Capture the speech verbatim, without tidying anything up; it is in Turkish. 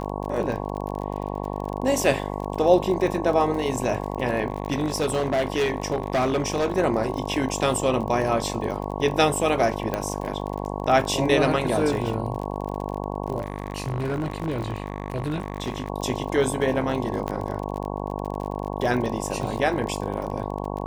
Öyle. Neyse. The Walking Dead'in devamını izle. Yani birinci sezon belki çok darlamış olabilir ama iki üçten sonra bayağı açılıyor. yediden sonra belki biraz sıkar. Daha Çinli eleman gelecek. Çinli eleman kim gelecek? Adı ne? Çekik, çekik gözlü bir eleman geliyor kanka. Gelmediyse daha. Gelmemiştir herhalde.